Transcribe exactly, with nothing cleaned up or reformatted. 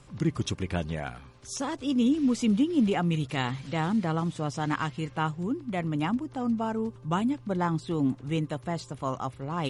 Berikut cuplikannya. Saat ini musim dingin di Amerika dan dalam suasana akhir tahun dan menyambut tahun baru banyak berlangsung Winter Festival of Light